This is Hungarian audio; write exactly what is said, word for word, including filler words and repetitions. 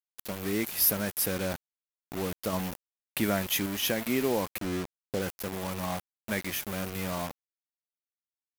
végig, hiszen egyszerre voltam kíváncsi újságíró, aki szerette volna megismerni a